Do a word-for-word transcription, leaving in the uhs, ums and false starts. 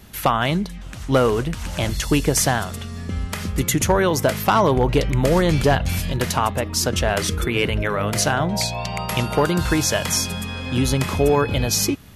find, load, and tweak a sound. The tutorials that follow will get more in-depth into topics such as creating your own sounds, importing presets, using Core in a sequence,